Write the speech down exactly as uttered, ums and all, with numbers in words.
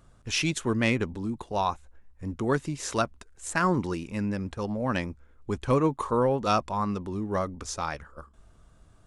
The sheets were made of blue cloth, and Dorothy slept soundly in them till morning, with Toto curled up on the blue rug beside her.